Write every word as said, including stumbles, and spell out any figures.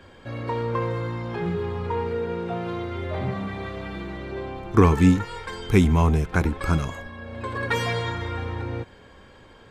راوی پیمان قریب پناه.